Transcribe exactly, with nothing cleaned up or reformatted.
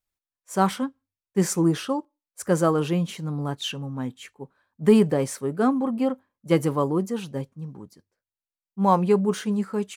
«Саша, ты слышал?» — сказала женщина младшему мальчику. «Доедай свой гамбургер, дядя Володя ждать не будет». «Мам, я больше не хочу».